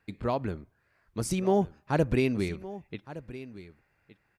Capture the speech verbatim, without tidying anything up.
Big problem. Massimo had a brainwave. It had a brainwave.